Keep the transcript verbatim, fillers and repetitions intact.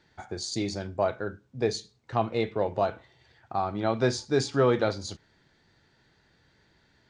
this season, but or this come April. But um, you know, this this really doesn't.